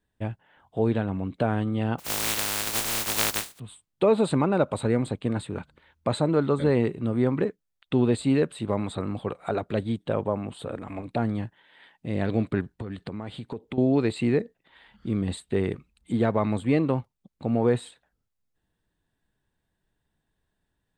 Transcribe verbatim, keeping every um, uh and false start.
o ir a la montaña. Pues, toda esa semana la pasaríamos aquí en la ciudad. Pasando el dos de noviembre, tú decides si vamos a lo mejor a la playita o vamos a la montaña, eh, algún pue- pueblito mágico, tú decides y me este y ya vamos viendo. ¿Cómo ves?